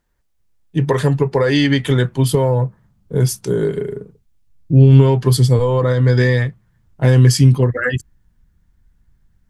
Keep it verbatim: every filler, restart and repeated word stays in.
Y por ejemplo, por ahí vi que le puso este un nuevo procesador A M D A M cinco Ryzen.